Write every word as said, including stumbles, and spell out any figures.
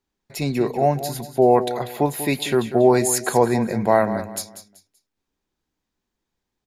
Creating your own to support a full-featured voice calling environment.